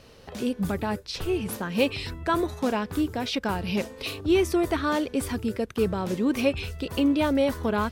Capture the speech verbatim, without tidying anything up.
एक बटा छह हिस्सा है कम खुराकी का शिकार है। ये सूरत हाल इस हकीकत के बावजूद है कि इंडिया में खुराक